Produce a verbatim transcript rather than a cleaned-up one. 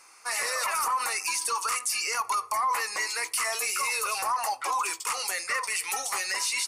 From the east of A T L, but ballin' in the Cali Hills. The mama booty booming, that bitch moving, and she